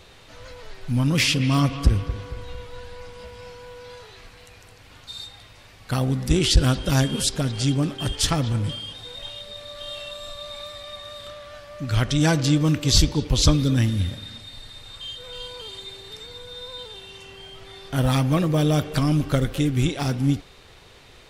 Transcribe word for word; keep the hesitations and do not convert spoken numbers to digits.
मनुष्य मात्र का उद्देश्य रहता है कि उसका जीवन अच्छा बने। घटिया जीवन किसी को पसंद नहीं है। रावण वाला काम करके भी आदमी